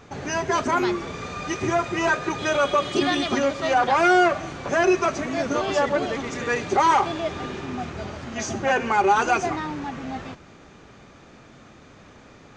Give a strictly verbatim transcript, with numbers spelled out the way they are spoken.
Ethiopia टुकेर दक्षिणी Ethiopia भयो फेरि दक्षिणी इथियोपिया पनि विकसिँदैछ स्पेनमा राजा छ